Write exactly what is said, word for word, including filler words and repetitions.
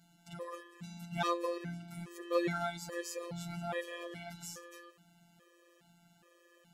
Download and familiarize ourselves with dynamics.